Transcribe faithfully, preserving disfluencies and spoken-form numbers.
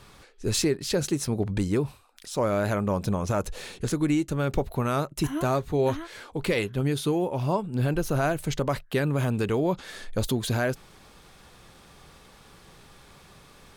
Det känns lite som att gå på bio. Sa jag häromdagen till någon så att jag ska gå dit, ta med popcorna, titta aha, på aha. okej, okay, de gör så, aha, nu händer så här, första backen, vad händer då? Jag stod så här.